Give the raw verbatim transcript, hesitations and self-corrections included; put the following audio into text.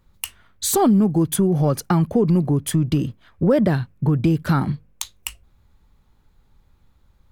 Sun no go too hot and cold no go too dey. Weather go dey calm.